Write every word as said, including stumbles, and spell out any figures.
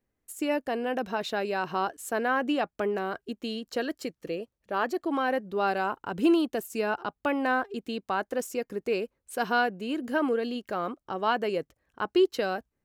तस्य कन्नडभाषायाः सनादि अप्पण्ण इति चलच्चित्रे राजकुमारद्वारा अभिनीतस्य अप्पण्ण इति पात्रस्य कृते सः दीर्घमुरलिकाम् अवादयत्, अपि च